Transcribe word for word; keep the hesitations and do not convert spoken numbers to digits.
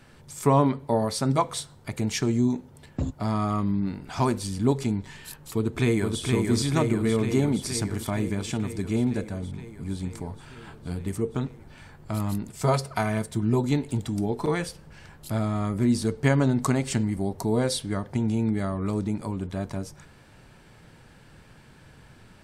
From our sandbox, I can show you um, how it is looking for the players. The players. So this is not the real game, it's a simplified version of the game that I'm using for uh, development. Um, first, I have to log in into WalkOS. Uh, there is a permanent connection with WalkOS. We are pinging, we are loading all the data.